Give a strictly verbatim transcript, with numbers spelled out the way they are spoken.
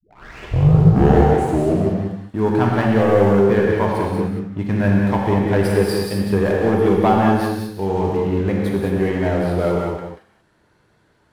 Your campaign U R L will appear at the bottom. You can then copy and paste this into all of your banners or the links within your emails as well.